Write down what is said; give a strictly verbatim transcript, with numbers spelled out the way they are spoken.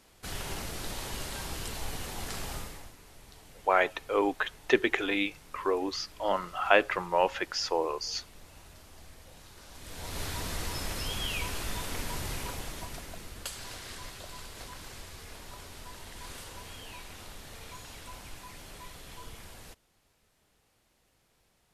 White oak typically grows on hydromorphic soils.